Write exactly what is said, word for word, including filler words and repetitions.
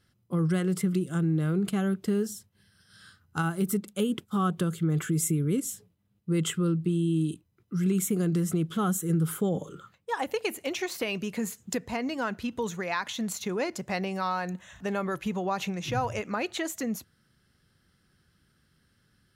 or relatively unknown characters. Uh, it's an eight-part documentary series, which will be releasing on Disney Plus in the fall. Yeah, I think it's interesting because depending on people's reactions to it, depending on the number of people watching the show, it might just inspire